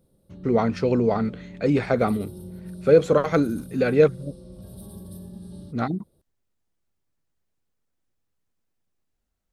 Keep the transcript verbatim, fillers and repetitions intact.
وعن شغله وعن اي حاجه عموما. فهي بصراحه ال- الارياف. نعم.